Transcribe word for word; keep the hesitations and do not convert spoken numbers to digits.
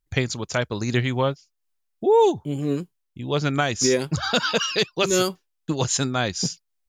paints what type of leader he was. Woo! Mm-hmm. He wasn't nice. Yeah. it wasn't, no. It wasn't nice.